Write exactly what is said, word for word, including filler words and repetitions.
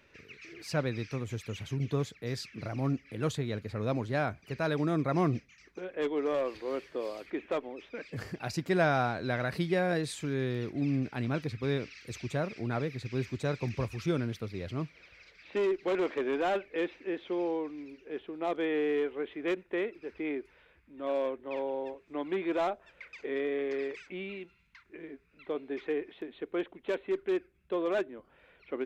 sabe de todos estos asuntos es Ramón Elósegui, al que saludamos ya. ¿Qué tal, Egunon, Ramón? Egunon, Roberto, aquí estamos. Así que la, la grajilla es eh, un animal que se puede escuchar, un ave que se puede escuchar con profusión en estos días, ¿no? Sí, bueno, en general es, es, un, es un ave residente, es decir, no, no, no migra eh, y eh, donde se, se, se puede escuchar siempre todo el año. Sobre